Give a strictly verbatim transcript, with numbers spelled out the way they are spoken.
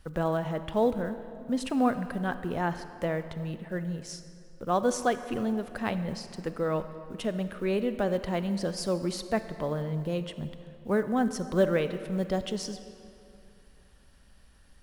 For Bella had told her Mister Morton could not be asked there to meet her niece, but all the slight feeling of kindness to the girl which had been created by the tidings of so respectable an engagement were at once obliterated from the Duchess's